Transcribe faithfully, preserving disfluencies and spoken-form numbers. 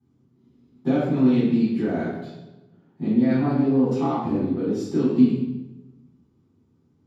Definitely a deep draft. And yeah, it might be a little top heavy, but it's still deep.